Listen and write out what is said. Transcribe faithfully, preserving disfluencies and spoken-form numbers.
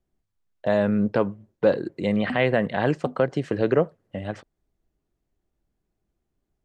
أم طب، يعني حاجة تانية، هل فكرتي في الهجرة؟ يعني هل